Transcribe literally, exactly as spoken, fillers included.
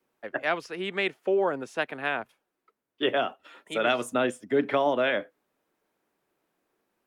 I was he made four in the second half. Yeah, He so that was was nice. Good call there.